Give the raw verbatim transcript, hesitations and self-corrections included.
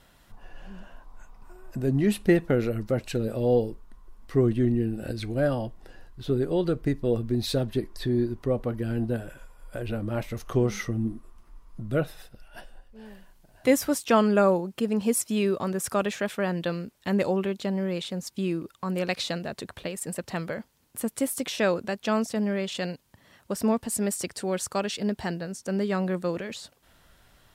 The newspapers are virtually all pro-union as well, so the older people have been subject to the propaganda as a matter of course from birth. This was John Lowe giving his view on the Scottish referendum and the older generation's view on the election that took place in September. Statistics show that John's generation was more pessimistic towards Scottish independence than the younger voters.